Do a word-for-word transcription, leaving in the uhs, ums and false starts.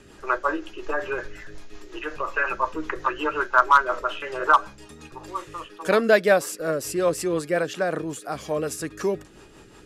На политике также идет постоянно попытка поддерживать нормальные отношения Запада. Qrimdagi siyosiy o'zgarishlar rus aholisi ko'p